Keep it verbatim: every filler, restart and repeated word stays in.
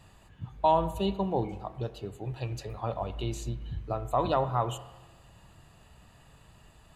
按非公務員合約條款聘請海外機師，能否有效